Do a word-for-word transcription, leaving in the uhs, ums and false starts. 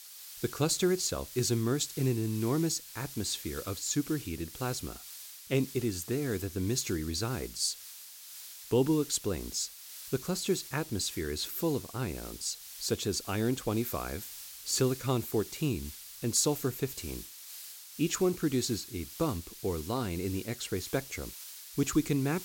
The cluster itself is immersed in an enormous atmosphere of superheated plasma, and it is there that the mystery resides. Bobel explains, the cluster's atmosphere is full of ions, such as iron twenty-five, silicon fourteen, and sulfur fifteen. Each one produces a bump or line in the X-ray spectrum, which we can map